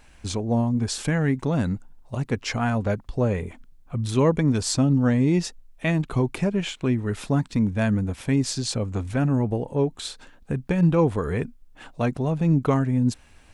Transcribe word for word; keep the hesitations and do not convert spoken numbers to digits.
along this fairy glen like a child at play, absorbing the sun rays and coquettishly reflecting them in the faces of the venerable oaks that bend over it like loving guardians.